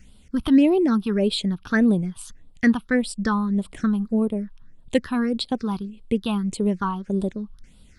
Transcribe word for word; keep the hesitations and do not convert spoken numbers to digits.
With the mere inauguration of cleanliness and the first dawn of coming order, the courage of Letty began to revive a little.